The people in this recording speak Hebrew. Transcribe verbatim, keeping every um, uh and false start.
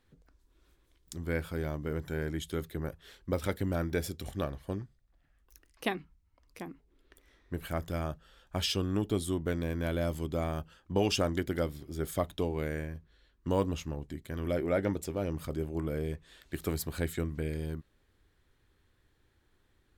ואיך היה באמת להשתלב בהתחלה כמהנדסת תוכנה, נכון? כן, כן. מבחינת השונות הזו בין נהלי עבודה, ברור שהאנגלית אגב זה פקטור מאוד משמעותי, כן? אולי, אולי גם בצבא יום אחד יעברו לכתוב מסמכי אפיון ב...